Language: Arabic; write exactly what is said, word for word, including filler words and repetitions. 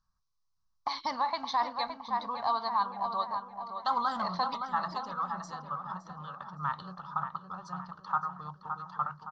الواحد مش عارف يعمل كنترول ابدا على الموضوع ده. لا والله انا فبي متفق على فكره، الواحد زاد برضه حتى من غير اكل، مع قله الحركه الواحد زمان كان بيتحرك ويخرج ويتحرك